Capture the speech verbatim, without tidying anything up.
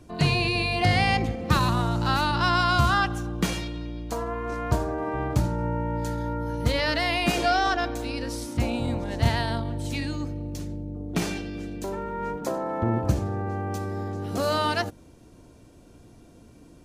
Bleeding heart. Well, it ain't gonna be the same without you.